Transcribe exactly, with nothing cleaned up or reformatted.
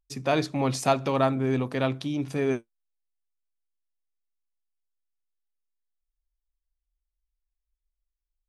y tal, es como el salto grande de lo que era el quince, de